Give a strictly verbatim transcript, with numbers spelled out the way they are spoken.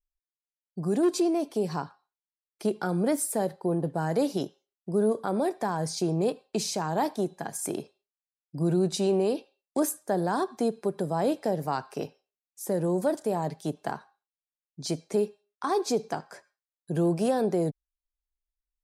गुरु जी ने कहा कि अमृतसर कुंड बारे ही गुरु अमरदास जी ने इशारा कीता सी। गुरु जी ने उस तालाब दी पुटवाई करवा के सरोवर तैयार कीता जिथे अज तक रोगियां दे